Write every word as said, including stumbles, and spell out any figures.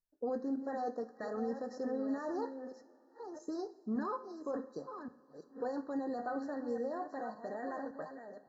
útil para detectar una infección urinaria? ¿Sí? ¿No? ¿Por qué? Pueden ponerle pausa al video para esperar la respuesta.